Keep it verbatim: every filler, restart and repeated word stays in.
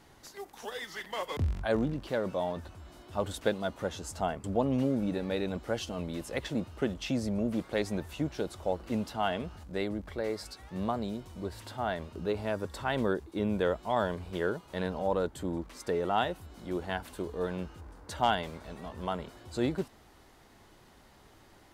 You crazy mother. I really care about how to spend my precious time. One movie that made an impression on me, it's actually a pretty cheesy movie, it plays in the future, it's called In Time. They replaced money with time. They have a timer in their arm here, and in order to stay alive, you have to earn time and not money. So you could